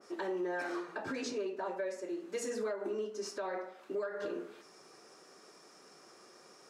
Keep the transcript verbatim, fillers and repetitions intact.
and um, appreciate diversity. This is where we need to start working.